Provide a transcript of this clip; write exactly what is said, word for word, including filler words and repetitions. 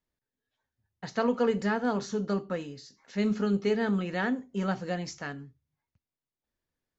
Està localitzada al sud del país, fent frontera amb l'Iran i l'Afganistan.